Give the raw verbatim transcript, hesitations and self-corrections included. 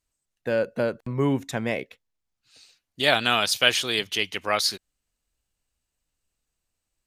the the move to make. Yeah, no, especially if Jake DeBrusk